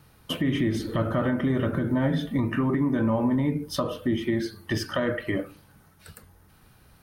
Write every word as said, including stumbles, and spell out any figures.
Subspecies are currently recognized, including the nominate subspecies described here.